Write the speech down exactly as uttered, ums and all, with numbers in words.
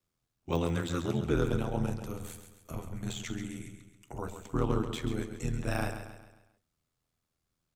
Well, and there's a little bit of an element of, of mystery or thriller to it in that